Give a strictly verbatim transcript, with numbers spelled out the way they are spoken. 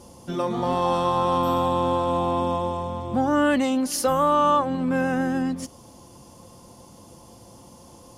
Morning songbirds